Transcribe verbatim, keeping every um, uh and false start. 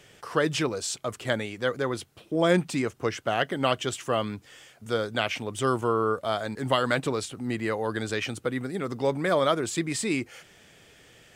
credulous of Kenney. There, there was plenty of pushback, and not just from the National Observer uh, and environmentalist media organizations, but even, you know, the Globe and Mail and others, C B C.